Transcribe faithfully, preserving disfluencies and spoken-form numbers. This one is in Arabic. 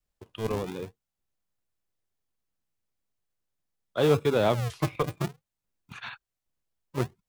دكتورة ولا ايه؟ ايوه كده يا عم.